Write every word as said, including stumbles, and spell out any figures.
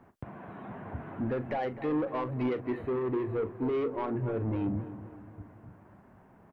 The title of the episode is a play on her name.